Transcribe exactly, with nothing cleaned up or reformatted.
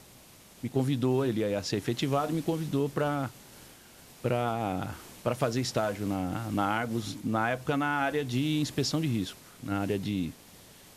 me convidou, ele ia ser efetivado, me convidou para para fazer estágio na, na Argos, na época na área de inspeção de risco, na área de